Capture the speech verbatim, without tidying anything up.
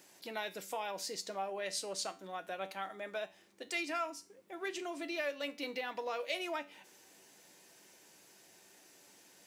you know, the file system O S or something like that. I can't remember the details. Original video linked in down below. Anyway,